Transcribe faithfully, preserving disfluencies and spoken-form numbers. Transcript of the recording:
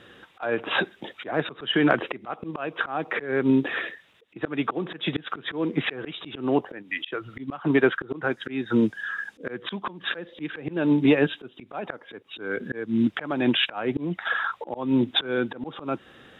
als, wie heißt das so schön, als Debattenbeitrag. Ähm, ich sage mal, die grundsätzliche Diskussion ist ja richtig und notwendig. Also wie machen wir das Gesundheitswesen äh, zukunftsfest? Wie verhindern wir es, dass die Beitragssätze ähm, permanent steigen? Und äh, da muss man natürlich